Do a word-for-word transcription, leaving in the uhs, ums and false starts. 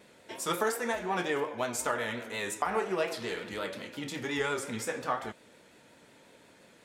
So the first thing that you want to do when starting is find what you like to do. Do you like to make YouTube videos? Can you sit and talk to